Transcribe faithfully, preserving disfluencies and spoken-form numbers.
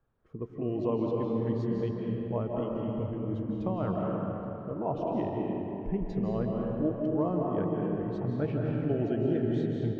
For the floors I was given recently by a beekeeper who was retiring. Now, last year, Pete and I walked around the apiaries and measured the floors in use and